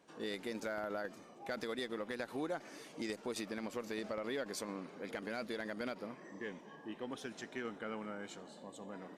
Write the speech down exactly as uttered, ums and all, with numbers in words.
eh, que entra a la categoría con lo que es la jura, y después si tenemos suerte de ir para arriba, que son el campeonato y gran campeonato, ¿no? Bien, ¿y cómo es el chequeo en cada uno de ellos, más o menos?